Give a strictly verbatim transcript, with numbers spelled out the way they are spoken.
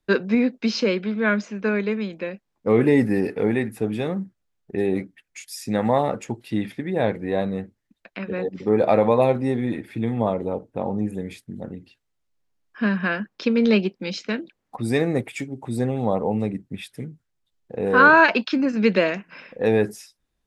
Ö- Büyük bir şey. Bilmiyorum sizde öyle miydi? Öyleydi, öyleydi tabii canım. Ee, sinema çok keyifli bir yerdi yani. Evet. Ee, böyle Arabalar diye bir film vardı hatta, onu izlemiştim ben ilk. Hı hı. Kiminle gitmiştin? Kuzenimle, küçük bir kuzenim var, onunla gitmiştim. Ee, Ha ikiniz bir de. evet,